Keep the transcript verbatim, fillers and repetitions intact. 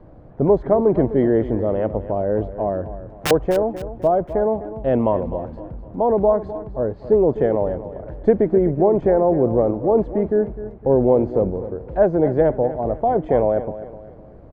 The most common configurations on amplifiers are four channel, five channel, and monoblocks. Monoblocks are a single channel amplifier. Typically, one channel would run one speaker or one subwoofer. As an example, on a five channel amplifier,